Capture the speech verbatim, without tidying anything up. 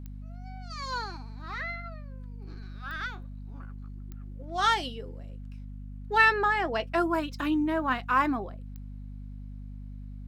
Why are you awake? Why am I awake? Oh wait, I know why I'm awake.